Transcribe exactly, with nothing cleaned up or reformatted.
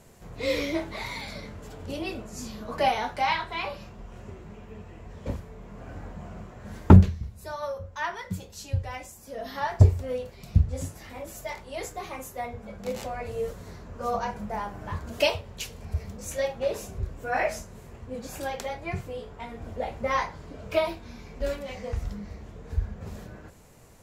Ini oke oke oke. So I will teach you guys to how to really just handstand. Use the handstand before you go at the back. Okay, just like this. First, you just like that your feet and like that. Okay, doing like this.